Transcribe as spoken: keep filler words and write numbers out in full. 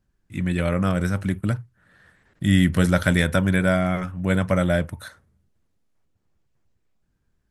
y me llevaron a ver esa película. Y pues la calidad también era buena para la época.